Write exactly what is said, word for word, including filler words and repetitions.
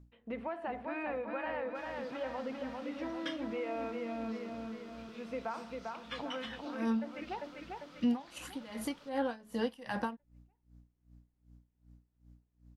Des fois, ça des peut, fois, ça peut, voilà, euh, voilà, il peut y avoir des confusions ou des, euh, des, euh, je sais pas, je sais pas. Je trouve, je trouve euh, c'est clair, c'est clair. Non, je trouve qu'il est assez clair. C'est vrai qu'à part